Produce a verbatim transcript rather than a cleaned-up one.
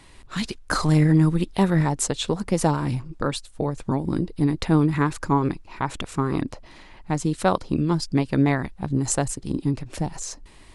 I declare nobody ever had such luck as I, burst forth Roland, in a tone half comic, half defiant, as he felt he must make a merit of necessity and confess.